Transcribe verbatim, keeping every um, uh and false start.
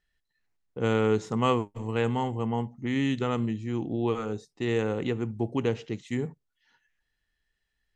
Euh, ça m'a vraiment, vraiment plu dans la mesure où euh, c'était, euh, il y avait beaucoup d'architecture.